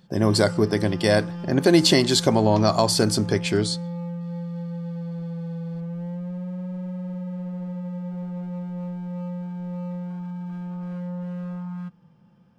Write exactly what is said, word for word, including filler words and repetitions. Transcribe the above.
They know exactly what they're going to get. And if any changes come along, I'll send some pictures.